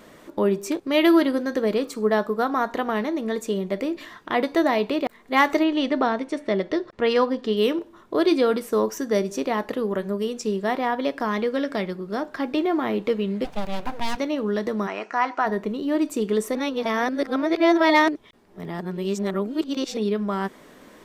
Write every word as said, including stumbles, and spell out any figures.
ഒഴിച്ച് മെഴുകുരുകുന്നത് വരെ ചൂടാക്കുക മാത്രമാണ് നിങ്ങൾ ചെയ്യേണ്ടത്. അടുത്തതായിട്ട് രാത്രിയിൽ ഇത് ബാധിച്ച സ്ഥലത്ത് പ്രയോഗിക്കുകയും ഒരു ജോഡി സോക്സ് ധരിച്ച് രാത്രി ഉറങ്ങുകയും ചെയ്യുക. രാവിലെ കാലുകൾ കഴുകുക. കഠിനമായിട്ട് വിണ്ടു കയറാത്ത വേദനയുള്ളതുമായ കാൽപാദത്തിന് ഈ ഒരു ചികിത്സ